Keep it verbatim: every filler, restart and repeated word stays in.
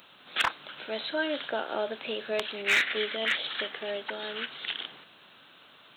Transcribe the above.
First one has got all the papers in it. These are stickered ones.